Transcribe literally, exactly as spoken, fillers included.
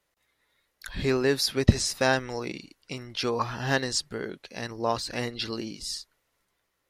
He lives with his family in Johannesburg and Los Angeles.